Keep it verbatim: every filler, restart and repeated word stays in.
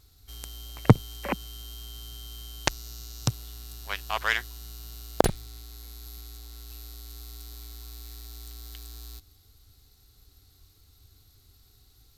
Wait, operator?